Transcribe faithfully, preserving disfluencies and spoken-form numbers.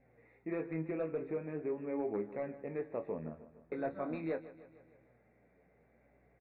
y desmintió las versiones de un nuevo volcán en esta zona. En las familias